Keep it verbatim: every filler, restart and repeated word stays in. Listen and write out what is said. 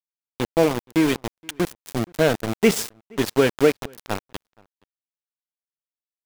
the following period is term, and this is where great